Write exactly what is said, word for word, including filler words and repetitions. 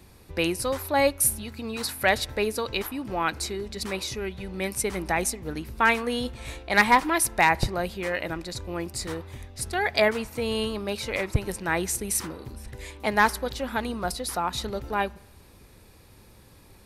basil flakes. You can use fresh basil if you want to. Just make sure you mince it and dice it really finely. And I have my spatula here, and I'm just going to stir everything and make sure everything is nicely smooth. And that's what your honey mustard sauce should look like.